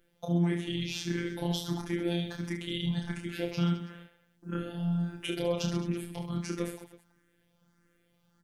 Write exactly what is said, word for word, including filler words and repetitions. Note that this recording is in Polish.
jakiejś konstruktywnej krytyki i innych takich rzeczy, czy to, czy to, czy to w